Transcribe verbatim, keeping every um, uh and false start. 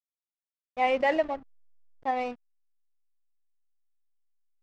يعني ده اللي من... تمام.